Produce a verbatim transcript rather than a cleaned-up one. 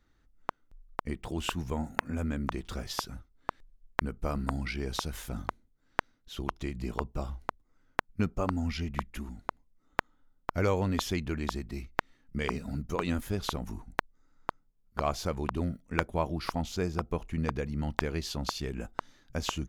Et trop souvent la même détresse. Ne pas manger à sa faim, sauter des repas, ne pas manger du tout. Alors on essaye de les aider, mais on ne peut rien faire sans vous. Grâce à vos dons, la Croix-Rouge française apporte une aide alimentaire essentielle à ceux